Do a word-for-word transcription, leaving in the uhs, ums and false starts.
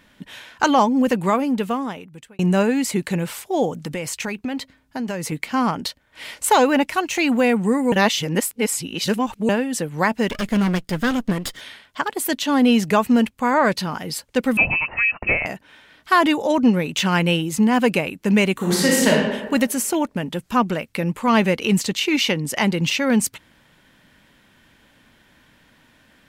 along with a growing divide between those who can afford the best treatment and those who can't. So, in a country where rural knows of rapid economic development, how does the Chinese government prioritise the provision of care? How do ordinary Chinese navigate the medical system with its assortment of public and private institutions and insurance?